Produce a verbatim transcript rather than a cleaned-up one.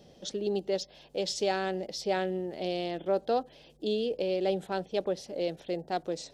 los límites eh, se han, se han eh, roto y eh, la infancia pues eh, enfrenta pues